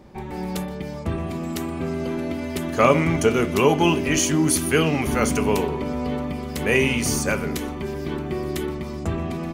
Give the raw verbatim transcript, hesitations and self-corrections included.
Come to the Global Issues Film Festival, May seventh.